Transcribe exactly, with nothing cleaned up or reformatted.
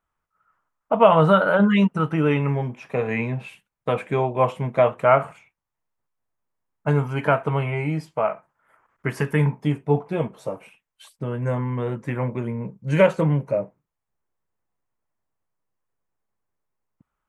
Ah pá, mas a- ando entretido aí no mundo dos carrinhos. Sabes que eu gosto um bocado de carros. Ando dedicado também a isso, pá. Por isso é que tenho tido pouco tempo, sabes? Isto ainda me tira um bocadinho. Desgasta-me um bocado.